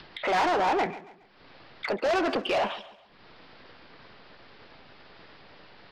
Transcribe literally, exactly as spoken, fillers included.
Claro, dale. Con todo lo que tú quieras.